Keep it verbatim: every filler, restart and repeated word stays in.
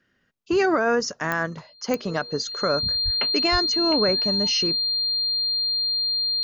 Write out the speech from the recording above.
He arose and, taking up his crook, began to awaken the sheep.